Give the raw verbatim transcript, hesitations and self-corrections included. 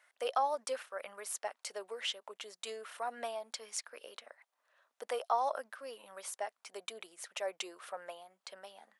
They all differ in respect to the worship which is due from man to his Creator, but they all agree in respect to the duties which are due from man to man.